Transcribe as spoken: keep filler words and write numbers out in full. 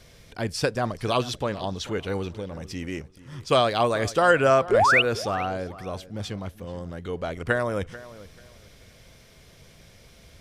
I'd set down my, because I was just playing on the Switch. I wasn't playing on my T V. So I, like, I was like, I started it up and I set it aside because I was messing with my phone. And I go back. And apparently, like,